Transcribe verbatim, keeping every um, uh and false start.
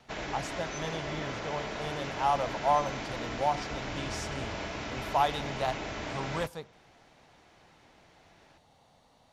I spent many years going in and out of Arlington and Washington, D C and fighting that horrific